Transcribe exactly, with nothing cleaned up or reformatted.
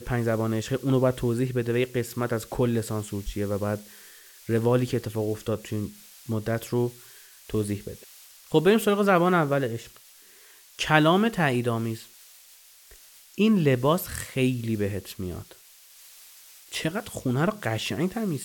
پنج زبان عشق اونو باید توضیح بده و یه قسمت از کل سانسور چیه و بعد روالی که اتفاق افتاد تو این مدت رو توضیح بده. خب بریم سراغ زبان اول عشق. کلام تاییدآمیز. این لباس خیلی بهت میاد. چقدر خونه رو قشنگ تمیز